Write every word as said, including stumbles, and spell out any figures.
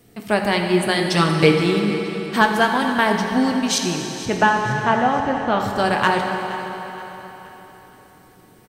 نفرت انگیز انجام بدیم، همزمان مجبور میشیم که برخلاف ساختار ارزش